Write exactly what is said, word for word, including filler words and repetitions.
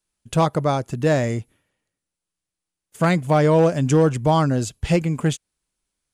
to talk about today, Frank Viola and George Barna's Pagan Christianity.